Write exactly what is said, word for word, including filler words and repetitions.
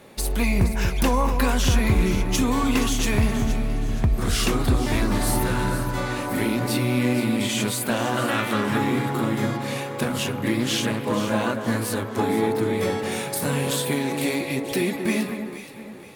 Спліт, покажи, чуєш чи прошу тобі листа від тієї, що стала великою, та вже більше порад не запитує. Знаєш, скільки і ти під